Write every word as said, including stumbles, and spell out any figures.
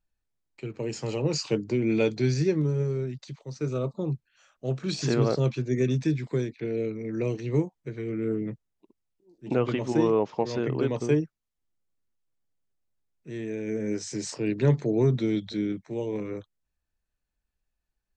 Que le Paris Saint-Germain serait le deux- la deuxième euh, équipe française à la prendre. En plus, ils C'est se vrai. mettraient à un pied d'égalité du coup avec euh, leurs rivaux, avec, euh, le- l'équipe Leurs de rivaux Marseille, euh, en français, l'Olympique de ouais, bah, Marseille. Et euh, ce serait bien pour eux de, de pouvoir euh,